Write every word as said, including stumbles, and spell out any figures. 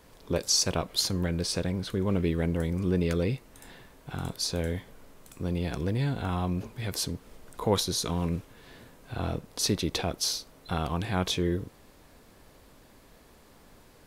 let's set up some render settings. We want to be rendering linearly. Uh, so linear, linear. Um, we have some courses on uh, C G Tuts uh, on how to